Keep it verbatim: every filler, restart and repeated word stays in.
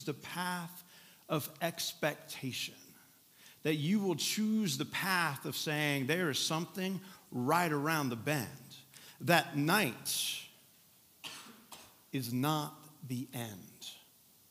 the path of expectation. That you will choose the path of saying there is something right around the bend. That night is not the end.